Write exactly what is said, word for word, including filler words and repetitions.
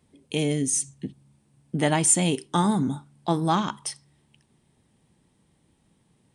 is that I say um a lot.